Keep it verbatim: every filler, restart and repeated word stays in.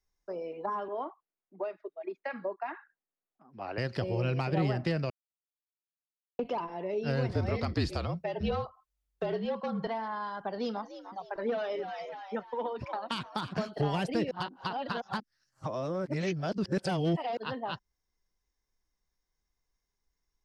eh, Gago, buen futbolista en Boca. Vale, el que jugó en el Madrid, eh, bueno, entiendo. Claro, y el bueno, centrocampista, él, ¿no? Perdió, perdió contra, perdimos, no perdió él, perdió Boca contra ¿Jugaste? River. Joder, tienes más usted, Saúl.